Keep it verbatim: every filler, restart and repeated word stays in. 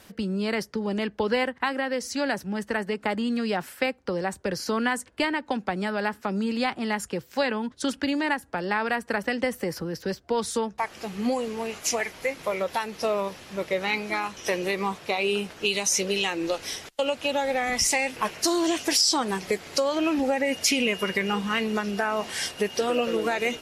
Piñera estuvo en el poder, agradeció las muestras de cariño y afecto de las personas que han acompañado a la familia, en las que fueron sus primeras palabras tras el deceso de su esposo. El impacto es muy, muy fuerte, por lo tanto, lo que venga tendremos que ahí ir asimilando. Solo quiero agradecer a todas las personas de todos los lugares de Chile, porque nos han mandado de todos los lugares.